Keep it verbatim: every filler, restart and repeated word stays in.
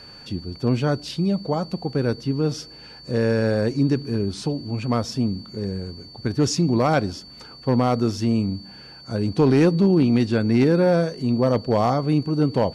Então já tinha quatro cooperativas, é, inde, é, sol, vamos chamar assim, é, cooperativas singulares, formadas em, em Toledo, em Medianeira, em Guarapuava e em Prudentópolis.